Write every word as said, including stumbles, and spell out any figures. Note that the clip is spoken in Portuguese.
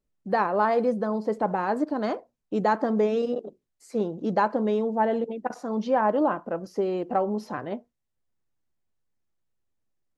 Dá, lá eles dão cesta básica, né? E dá também, sim, e dá também um vale alimentação diário lá para você, para almoçar, né?